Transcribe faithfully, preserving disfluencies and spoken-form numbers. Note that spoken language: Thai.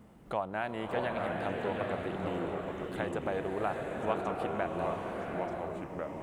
ก่อนหน้านี้ก็ยังเห็นทำตัวปกติดีใครจะไปรู้ล่ะว่าเขาคิดแบบนั้นว่าเขาคิดแบบ